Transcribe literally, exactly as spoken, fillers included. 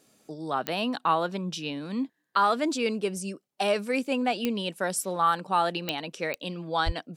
loving Olive and June. Olive and June gives you everything that you need for a salon quality manicure in one